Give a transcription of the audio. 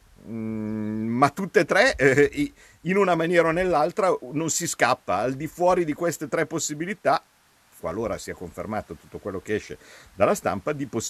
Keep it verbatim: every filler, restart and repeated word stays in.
Mm, ma tutte e tre, eh, in una maniera o nell'altra, non si scappa. Al di fuori di queste tre possibilità, qualora sia confermato tutto quello che esce dalla stampa, di,